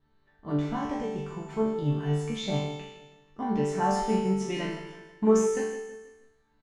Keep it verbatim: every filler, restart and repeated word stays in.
und forderte die Kuh von ihm als Geschenk. Um des Hausfriedens willen musste